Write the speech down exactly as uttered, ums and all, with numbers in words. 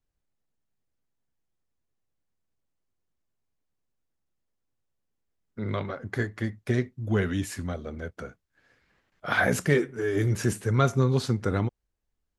No, ma- qué, qué, qué huevísima, la neta. Ah, es que eh, en sistemas no nos enteramos.